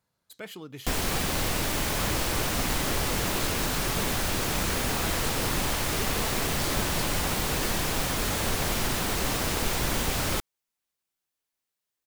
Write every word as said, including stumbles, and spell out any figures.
Special edition.